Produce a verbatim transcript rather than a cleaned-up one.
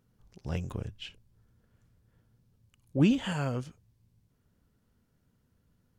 language. We have